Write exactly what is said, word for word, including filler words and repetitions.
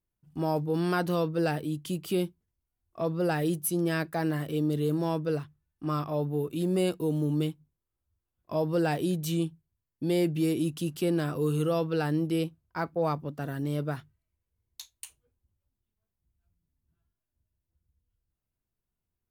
ma ọ bụ mmadụ ọbụla ikike ọbụla itinye aka na emereme ọbụla ma ọ bụ ime omume ọbụla iji mebie ikike na ohere ọbụla ndị a kọwapụtara n'ebe a.